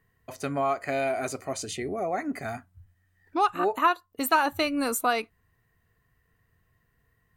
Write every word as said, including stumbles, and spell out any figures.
to mark her as a prostitute. Whoa, Anchor. What? what? How is that a thing that's like